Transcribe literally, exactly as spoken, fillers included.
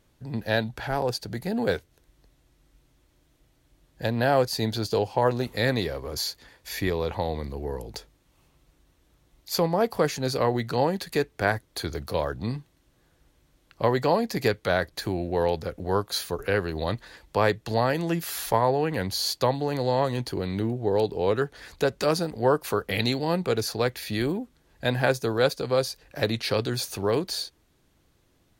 and palace to begin with. And now it seems as though hardly any of us feel at home in the world. So my question is, are we going to get back to the garden? Are we going to get back to a world that works for everyone by blindly following and stumbling along into a new world order that doesn't work for anyone but a select few and has the rest of us at each other's throats?